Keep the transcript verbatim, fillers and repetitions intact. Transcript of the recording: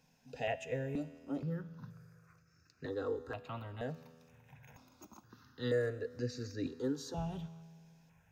patch area right here. And I got a little patch on there now. And this is the inside.